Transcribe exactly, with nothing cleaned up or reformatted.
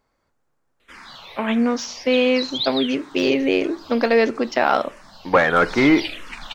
Ay, no sé, eso está muy difícil. Nunca lo había escuchado. Bueno, aquí